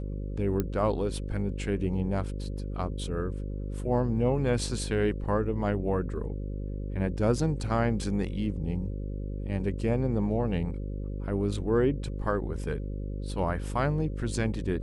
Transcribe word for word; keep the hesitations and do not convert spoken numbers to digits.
they were doubtless penetrating enough to observe, formed no necessary part of my wardrobe, and a dozen times in the evening, and again in the morning, I was worried to part with it, so I finally presented it